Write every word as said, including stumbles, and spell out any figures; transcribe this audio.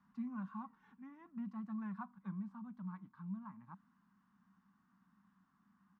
จริงเหรอครับนี่ดีใจจังเลยครับเออไม่ทราบว่าจะมาอีกครั้งเมื่อไหร่นะครับ